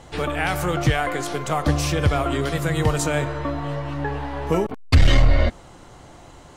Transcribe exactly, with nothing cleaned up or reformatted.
But Afrojack has been talking shit about you. Anything you want to say? Who?